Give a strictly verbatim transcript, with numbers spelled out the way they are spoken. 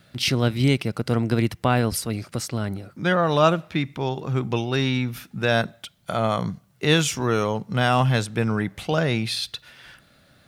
человеке, о котором говорит Павел в своих посланиях. There are a lot of people who believe that um, Israel now has been replaced